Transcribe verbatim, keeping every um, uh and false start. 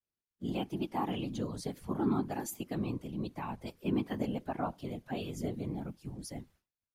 Le attività religiose furono drasticamente limitate e metà delle parrocchie del paese vennero chiuse.